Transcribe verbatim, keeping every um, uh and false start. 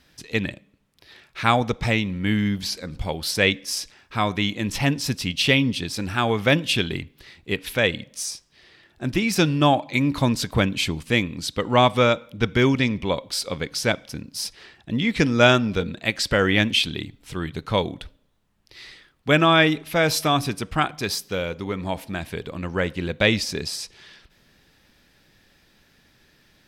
in it. How the pain moves and pulsates, how the intensity changes, and how eventually it fades. And these are not inconsequential things, but rather the building blocks of acceptance, and you can learn them experientially through the cold. When I first started to practice the, the Wim Hof method on a regular basis,